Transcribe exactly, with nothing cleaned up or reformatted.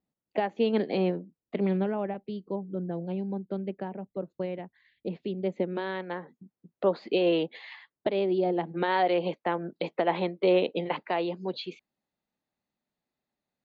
casi en el, eh, terminando la hora pico, donde aún hay un montón de carros por fuera, es fin de semana, pos- eh, predía de las madres, están, está la gente en las calles muchísimo.